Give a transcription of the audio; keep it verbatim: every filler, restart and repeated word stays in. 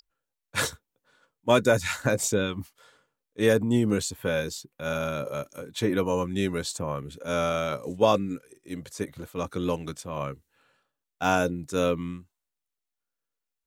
my dad had um, he had numerous affairs, uh, uh, cheated on my mum numerous times. Uh, one in particular for like a longer time, and um,